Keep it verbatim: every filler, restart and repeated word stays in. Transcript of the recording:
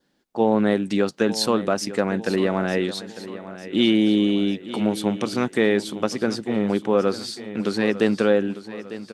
con el dios del sol, básicamente le llaman a ellos. Y como son personas que son básicamente como muy poderosas, entonces dentro del